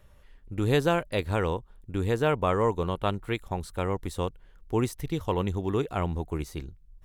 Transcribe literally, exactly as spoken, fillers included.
দুহেজাৰ এঘাৰ দুহেজাৰ বাৰ ৰ গণতান্ত্ৰিক সংস্কাৰৰ পিছত পৰিস্থিতি সলনি হ'বলৈ আৰম্ভ কৰিছিল।